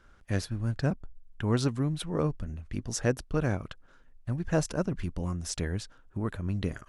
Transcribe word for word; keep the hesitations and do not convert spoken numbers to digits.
As we went up, doors of rooms were opened, people's heads put out, and we passed other people on the stairs who were coming down.